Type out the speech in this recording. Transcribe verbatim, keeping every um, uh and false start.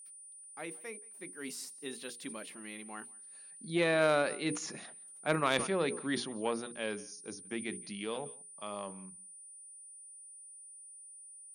I think the Grease is just too much for me anymore. Yeah, it's, I don't know, I feel like Grease wasn't as, as big a deal. Um,